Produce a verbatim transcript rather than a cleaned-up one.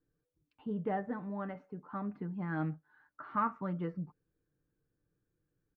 He doesn't want us to come to him constantly just